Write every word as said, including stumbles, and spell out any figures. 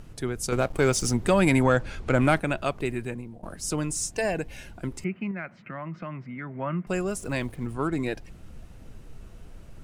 to it, so that playlist isn't going anywhere, but I'm not going to update it anymore. So instead, I'm taking that Strong Songs Year One playlist and I am converting it